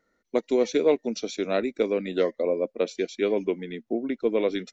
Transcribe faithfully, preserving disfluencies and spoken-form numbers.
L'actuació del concessionari que doni lloc a la depreciació del domini públic o de les instal·lacions.